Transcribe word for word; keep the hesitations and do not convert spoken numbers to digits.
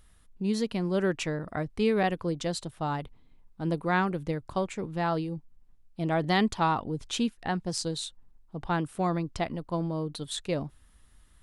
Music and literature are theoretically justified on the ground of their cultural value and are then taught with chief emphasis upon forming technical modes of skill.